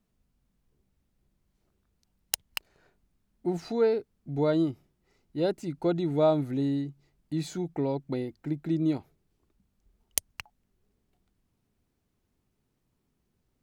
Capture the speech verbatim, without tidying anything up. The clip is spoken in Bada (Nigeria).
Ufue buayi yati Côte d'Ivoire vle isu klɔ kpɛ klikli niɔ.